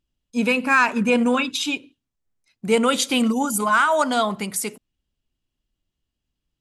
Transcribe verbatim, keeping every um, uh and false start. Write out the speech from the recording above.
E vem cá, e de noite, de noite tem luz lá ou não? Tem que ser.